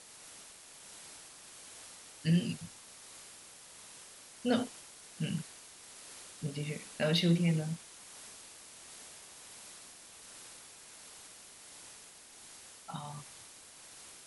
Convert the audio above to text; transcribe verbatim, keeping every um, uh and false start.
嗯，那嗯，你继续。还有秋天呢？啊，